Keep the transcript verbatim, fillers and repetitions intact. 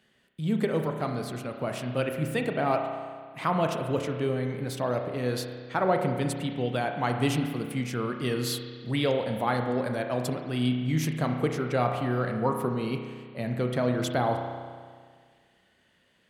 You can overcome this, there's no question. But if you think about how much of what you're doing in a startup is, how do I convince people that my vision for the future is real and viable, and that ultimately you should come quit your job here and work for me and go tell your spouse